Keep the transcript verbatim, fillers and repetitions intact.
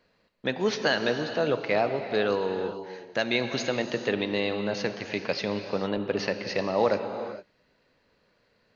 Me gusta, me gusta lo que hago, pero también justamente terminé una certificación con una empresa que se llama Oracle.